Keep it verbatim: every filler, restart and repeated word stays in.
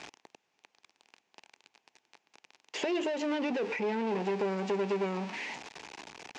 所以说现在就得培养你的这个这个这个